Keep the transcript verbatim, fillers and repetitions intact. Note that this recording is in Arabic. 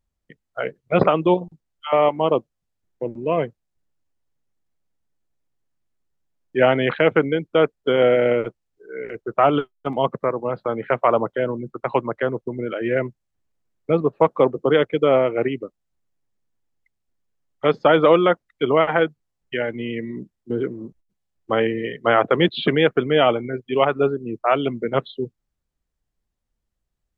يعني ناس عندهم آه، مرض. والله. يعني يخاف ان انت ت- تتعلم اكتر، مثلا يخاف على مكانه ان انت تاخد مكانه في يوم من الايام. ناس بتفكر بطريقه كده غريبه. بس عايز اقول لك الواحد يعني م- م- ما ي- ما يعتمدش مية في المية على الناس دي. الواحد لازم يتعلم بنفسه.